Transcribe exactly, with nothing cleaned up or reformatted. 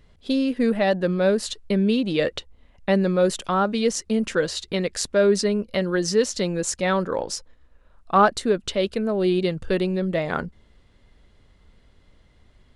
He who had the most immediate and the most obvious interest in exposing and resisting the scoundrels ought to have taken the lead in putting them down.